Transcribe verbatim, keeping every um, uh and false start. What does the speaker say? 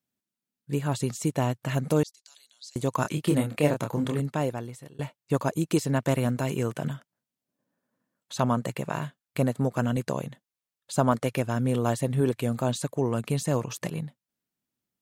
Vihasin sitä, että hän toisti tarinansa joka ikinen kerta, kun tulin päivälliselle, joka ikisenä perjantai-iltana. Samantekevää, kenet mukanani toin. Samantekevää, millaisen hylkiön kanssa kulloinkin seurustelin.